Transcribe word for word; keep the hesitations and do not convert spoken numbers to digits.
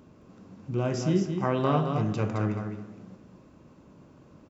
Blaise, Arla and Jabari.